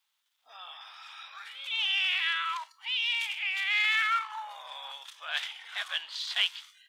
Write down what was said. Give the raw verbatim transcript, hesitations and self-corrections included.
Oh, for heaven's sake,